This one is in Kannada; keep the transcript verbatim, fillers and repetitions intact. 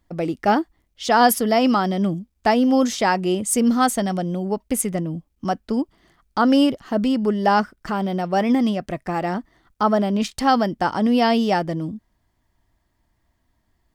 ಬಳಿಕ ಷಾ ಸುಲೈಮಾನನು ತೈಮೂರ್ ಷಾಗೆ ಸಿಂಹಾಸನವನ್ನು ಒಪ್ಪಿಸಿದನು ಮತ್ತು ಅಮೀರ್ ಹಬೀಬುಲ್ಲಾಹ್ ಖಾನನ ವರ್ಣನೆಯ ಪ್ರಕಾರ ಅವನ ನಿಷ್ಠಾವಂತ ಅನುಯಾಯಿಯಾದನು.